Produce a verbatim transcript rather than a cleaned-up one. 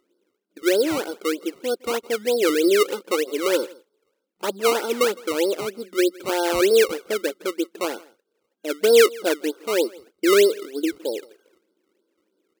Yaya akwantifoɔ taakɔbɔ wɔn ani aka nhoma a aboa ama afraeɛ agye bere paa ne asagata bi tɔ a ɛbɛn Tabo Falls ne Woolly Falls.